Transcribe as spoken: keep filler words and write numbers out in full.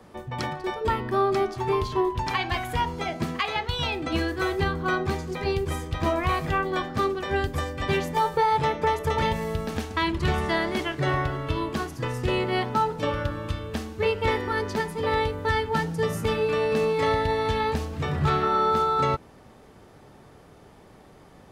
to my college vision. I'm accepted! I am in! You don't know how much this means for a girl of humble roots. There's no better prize to win. I'm just a little girl who wants to see the whole world. We get one chance in life, I want to see it all.